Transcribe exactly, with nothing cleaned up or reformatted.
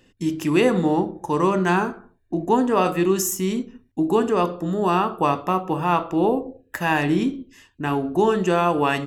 ikiwemo korona, ugonjwa wa virusi, ugonjwa wa kupumua kwa papo hapo kali na ugonjwa wa